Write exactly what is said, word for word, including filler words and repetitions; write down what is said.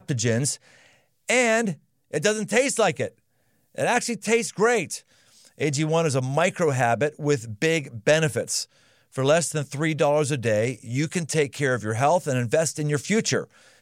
adaptogens, and it doesn't taste like it. It actually tastes great. A G one is a micro habit with big benefits. For less than three dollars a day, you can take care of your health and invest in your future.